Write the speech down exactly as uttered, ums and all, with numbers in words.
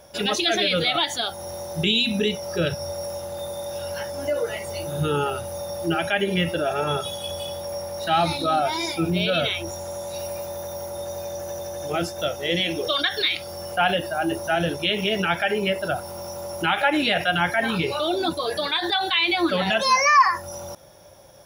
कशी कसं घेतलंय बा असं डीप ब्रीथ कर आतमध्ये ओढायचंय हां नाकाने घेत राहा हां शाबास सुंदर मस्त व्हेरी गुड तोंडात नाही चालेल चालेल चालेल घे घे नाकाने घेत राहा नाकाने घे आता नाकाने घे तोंड नको तोंडात जाऊन काय नाही होणार तोंडात